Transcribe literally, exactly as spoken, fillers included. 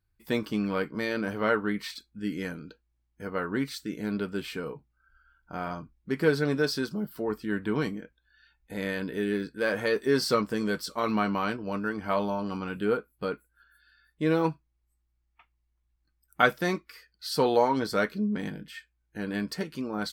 thinking like, man, have I reached the end? Have I reached the end of the show? Uh, because, I mean, this is my fourth year doing it. And it is that ha- is something that's on my mind, wondering how long I'm going to do it. But, you know, I think so long as I can manage, and, and taking last